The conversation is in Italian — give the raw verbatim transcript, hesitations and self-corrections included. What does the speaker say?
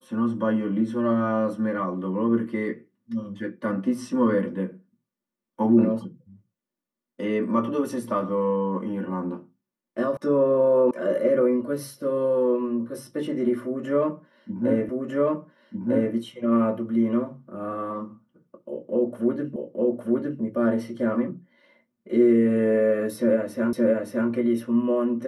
se non sbaglio, l'isola Smeraldo, proprio perché Mm. c'è tantissimo verde, Però ovunque. E- ma tu dove sei stato in Irlanda? è stato- eh, ero in questo, in questa specie di rifugio, eh, Mhm, rifugio eh, mhm. vicino a Dublino, a O- Oakwood, Oakwood mi pare si chiami, e se, se anche, se anche lì su un monte.